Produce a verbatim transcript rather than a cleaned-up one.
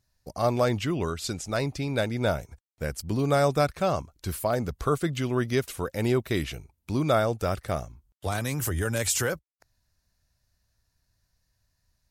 Online jeweler since nineteen ninety-nine. That's Blue Nile dot com to find the perfect jewelry gift for any occasion. Blue Nile dot com. Planning for your next trip?